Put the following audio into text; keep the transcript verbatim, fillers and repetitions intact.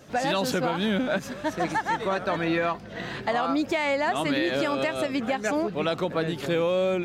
Sinon, on serait pas venu. C'est quoi ton meilleur? Alors, Michaela, c'est lui qui enterre sa vie de garçon. Pour la compagnie créole.